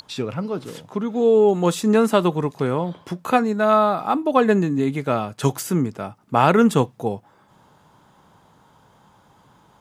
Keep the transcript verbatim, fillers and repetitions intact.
지적을 한 거죠. 그리고 뭐 신년사도 그렇고요. 북한이나 안보 관련된 얘기가 적습니다. 말은 적고